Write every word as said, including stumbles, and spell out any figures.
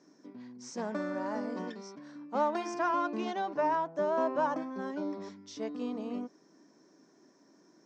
sunrise. Always talking about the bottom line, checking in.